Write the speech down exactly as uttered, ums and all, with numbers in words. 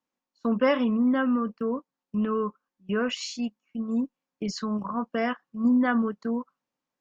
Son père est Minamoto no Yoshikuni et son grand-père Minamoto